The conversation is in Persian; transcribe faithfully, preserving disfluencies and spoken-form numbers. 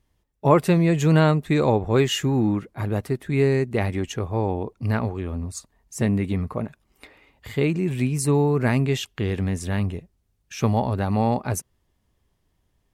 آرتمیا جونم توی آبهای شور، البته توی دریاچه ها نه اقیانوس، زندگی میکنه. خیلی ریز و رنگش قرمز رنگه. شما آدما از